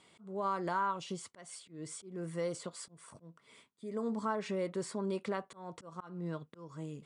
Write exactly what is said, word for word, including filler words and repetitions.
bois large et spacieux s'élevait sur son front, qu'il ombrageait de son éclatante ramure dorée.